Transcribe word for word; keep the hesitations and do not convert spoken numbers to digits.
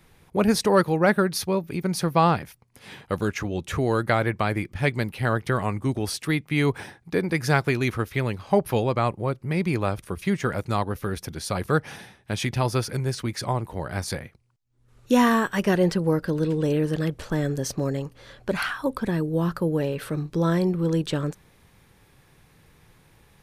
What historical records will even survive? A virtual tour guided by the Pegman character on Google Street View didn't exactly leave her feeling hopeful about what may be left for future ethnographers to decipher, as she tells us in this week's Encore essay. Yeah, I got into work a little later than I'd planned this morning, but how could I walk away from Blind Willie Johnson?